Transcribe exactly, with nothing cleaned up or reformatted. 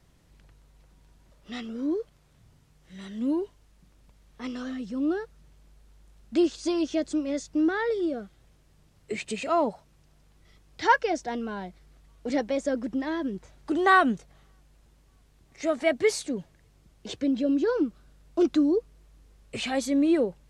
Nanu? Nanu? Ein neuer Junge? Dich sehe ich ja zum ersten Mal hier. Ich dich auch. Tag erst einmal. Oder besser guten Abend. Guten Abend. Ja, wer bist du? Ich bin Yum Yum. Und du? Ich heiße Mio.